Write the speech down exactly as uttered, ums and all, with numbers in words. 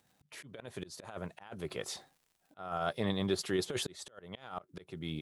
true benefit is to have an advocate uh, in an industry, especially starting out, that could be